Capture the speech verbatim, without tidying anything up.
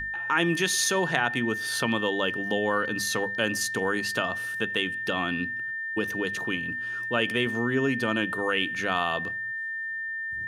I'm just so happy with some of the like lore and so- and story stuff that they've done with Witch Queen. Like they've really done a great job